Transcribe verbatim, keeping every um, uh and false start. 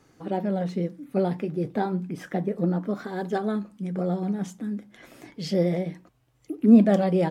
Pravila, že bola, keď je tam, skade ona pochádzala, nebola ona tam, že nebrali